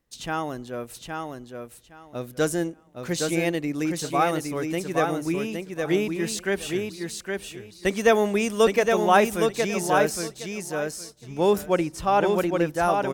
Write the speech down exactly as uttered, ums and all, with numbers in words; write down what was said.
challenge of challenge of of doesn't of Christianity lead to violence, Lord? Thank you that when we thank you that read your scriptures, read your scriptures. Thank you that when we look at the life of Jesus, both what he taught and what he lived out,